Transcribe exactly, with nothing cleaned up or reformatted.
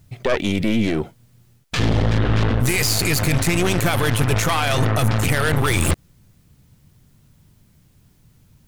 dot e d u. This is continuing coverage of the trial of Karen Read.